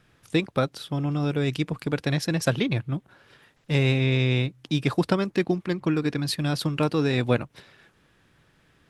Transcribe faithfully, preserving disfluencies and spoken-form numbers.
ThinkPad son uno de los equipos que pertenecen a esas líneas, ¿no? Eh, y que justamente cumplen con lo que te mencionaba hace un rato de, bueno,